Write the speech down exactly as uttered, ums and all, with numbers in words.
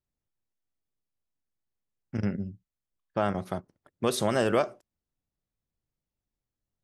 م- م. فاهمك فاهم. بص، هو انا دلوقتي